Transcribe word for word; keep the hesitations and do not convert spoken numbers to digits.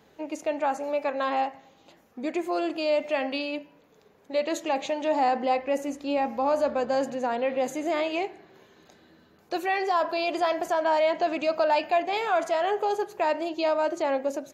किस कंट्रास्टिंग में करना है। ब्यूटीफुल ये ट्रेंडी लेटेस्ट कलेक्शन जो है ब्लैक ड्रेसेस की है, बहुत ज़बरदस्त डिज़ाइनर ड्रेसेस हैं ये। तो फ्रेंड्स आपको ये डिज़ाइन पसंद आ रहे हैं तो वीडियो को लाइक कर दें और चैनल को सब्सक्राइब नहीं किया हुआ तो चैनल को सब्सक्राइब